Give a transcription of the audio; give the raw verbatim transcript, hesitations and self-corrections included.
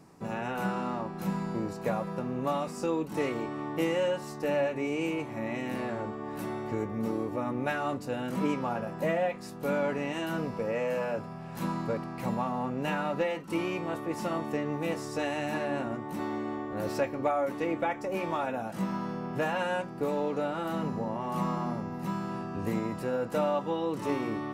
Now, who's got the muscle D? His steady hand could move a mountain. E minor, expert in bed. But come on now, that D must be something missing. And a second bar of D, back to E minor. That golden one leads a double D.